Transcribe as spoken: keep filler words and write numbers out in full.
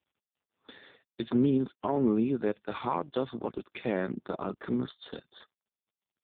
It means only that the heart does what it can, the alchemist said.